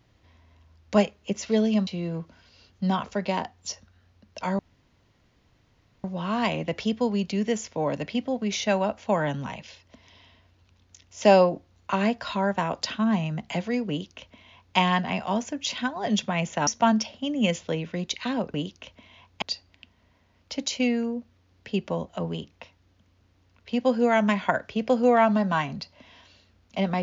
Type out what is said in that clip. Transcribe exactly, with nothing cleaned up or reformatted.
But it's really important to not forget our why, the people we do this for, the people we show up for in life. So I carve out time every week, and I also challenge myself to spontaneously reach out a week to two people a week. People who are on my heart, people who are on my mind. And it might